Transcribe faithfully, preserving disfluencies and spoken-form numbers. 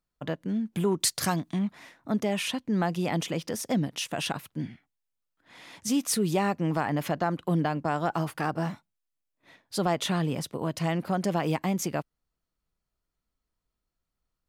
Blut tranken und der Schattenmagie ein schlechtes Image verschafften. Sie zu jagen war eine verdammt undankbare Aufgabe. Soweit Charlie es beurteilen konnte, war ihr einziger